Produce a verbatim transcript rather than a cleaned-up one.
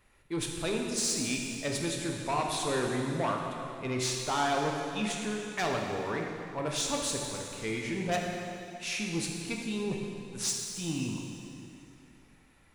It was plain to see, as Mister Bob Sawyer remarked in a style of Easter allegory on a subsequent occasion, that she was kicking the steam.